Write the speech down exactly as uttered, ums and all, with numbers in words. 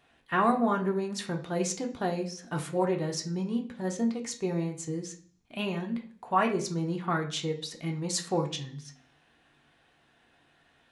Our wanderings from place to place afforded us many pleasant experiences and quite as many hardships and misfortunes.